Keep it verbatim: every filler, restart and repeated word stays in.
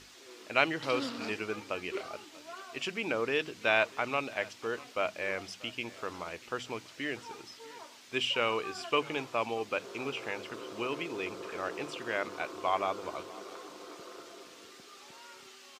and I'm your host, Nirvin Thugirad. It should be noted that I'm not an expert, but am speaking from my personal experiences. This show is spoken in Tamil, but English transcripts will be linked in our Instagram at Vada the Vlog.